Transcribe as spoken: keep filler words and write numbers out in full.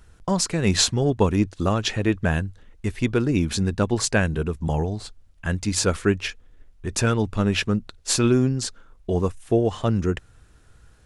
Ask any small-bodied, large-headed man if he believes in the double standard of morals, anti-suffrage, eternal punishment, saloons, or the four hundred